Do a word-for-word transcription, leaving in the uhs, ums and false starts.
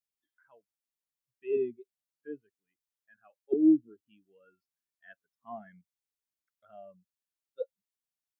how big physically and how over he was at the time. Um, the,